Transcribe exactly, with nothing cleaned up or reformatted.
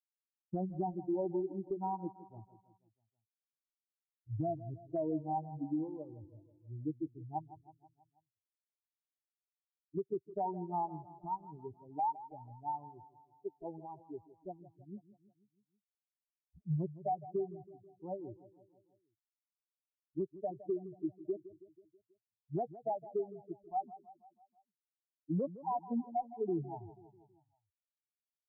Changes on the global economic front. Again, what's going on in the euro? You look at the numbers. Look what's going on in China with the lockdown. Now it's going on for a seventh week. What's that doing to trade? What's that doing to shipping? What's that doing to prices? Look at the equity market.